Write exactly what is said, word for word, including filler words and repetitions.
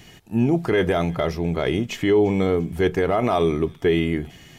Nu credeam că ajung aici, fiu un veteran al luptei